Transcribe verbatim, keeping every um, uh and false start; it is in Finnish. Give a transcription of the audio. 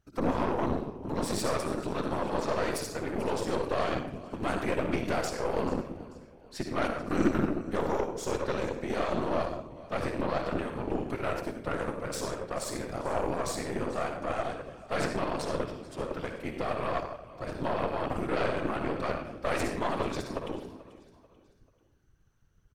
että mä haluan, mulla on sisäisesti tunne, että mä haluan saada itsestäni ulos jotain, mä en tiedä mitä se on. Sitten mä ryhdyn joko soittelemaan pianoa, tai sitten mä laitan joku luupirätkyttää ja rupean soittaa siihen tai laulaa siihen jotain päälle. Tai sitten mä alan soittelemaan kitaraa, tai sitten mä alan vaan hyräilemään jotain, tai sitten mahdollisesti mä tulen